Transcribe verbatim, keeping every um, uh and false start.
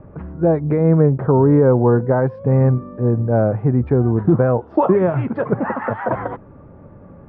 that game in Korea where guys stand and uh, hit each other with belts. Yeah.